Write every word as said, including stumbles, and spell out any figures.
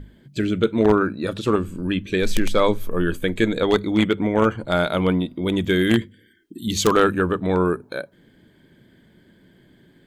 there's a bit more, you have to sort of replace yourself or your thinking a wee, a wee bit more. Uh, and when you, when you do, you sort of, you're a bit more... Uh,